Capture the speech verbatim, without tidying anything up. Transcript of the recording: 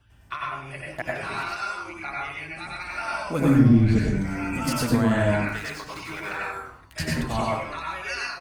Whether you're using Instagram, Facebook, Twitter, TikTok,